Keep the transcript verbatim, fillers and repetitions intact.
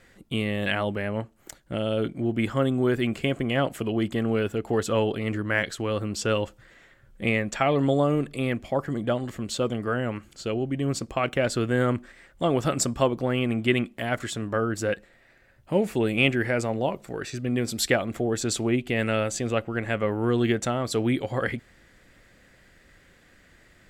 in Alabama. Uh, we'll be hunting with and camping out for the weekend with, of course, old Andrew Maxwell himself, and Tyler Malone and Parker McDonald from Southern Graham. So we'll be doing some podcasts with them, along with hunting some public land and getting after some birds that hopefully Andrew has on lock for us. He's been doing some scouting for us this week, and uh, seems like we're going to have a really good time. So we are